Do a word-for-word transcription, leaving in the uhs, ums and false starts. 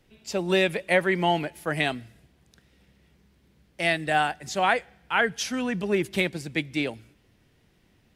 to live every moment for him. And, uh, and so I, I truly believe camp is a big deal.